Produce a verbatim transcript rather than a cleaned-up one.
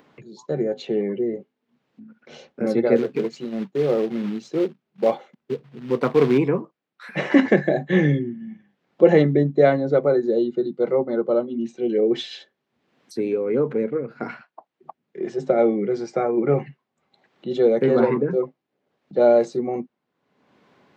Eso estaría chévere. Uno Así que es lo llegando que presidente o ministro, ¡bof! vota por mí, ¿no? Por ahí en veinte años aparece ahí Felipe Romero para ministro, yo, ush, Sí, obvio, perro. Ja. ese está duro, ese está duro. Y yo de ¿Te aquí allá imaginas? ya estoy mon-